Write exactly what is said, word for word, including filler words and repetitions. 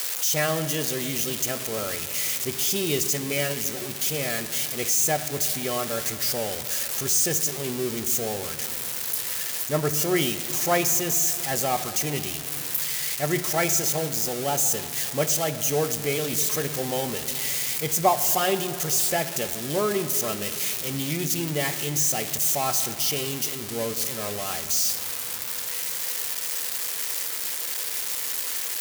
Challenges are usually temporary. The key is to manage what we can and accept what's beyond our control, persistently moving forward. Number three, crisis as opportunity. Every crisis holds a lesson, much like George Bailey's critical moment. It's about finding perspective, learning from it, and using that insight to foster change and growth in our lives.